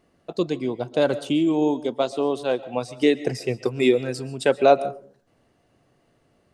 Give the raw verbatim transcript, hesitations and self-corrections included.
Tú te equivocaste de archivo, ¿qué pasó? O sea, ¿cómo así que trescientos millones? Eso es mucha plata.